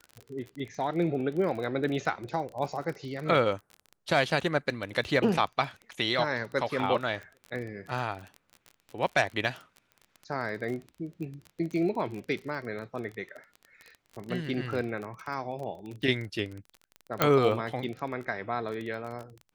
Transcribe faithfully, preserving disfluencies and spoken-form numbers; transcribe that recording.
อีกอีกซอสหนึ่งผมนึกไม่ออกเหมือนกันมันจะมีสามช่องอ๋อซอสกระเทียมเออใช่ใช่ที่มันเป็นเหมือนกระเทียมสับปะสีออกขาวๆหน่อยเอออ่าผมว่าแปลกดีนะใช่แต่จริงๆเมื่อก่อนผมติดมากเลยนะตอนเด็กๆอ่ะมันกินเพลินนะเนาะข้าวเขาหอมจริงๆแต่พอมากินข้าวมันไก่บ้านเราเยอะๆแล้ว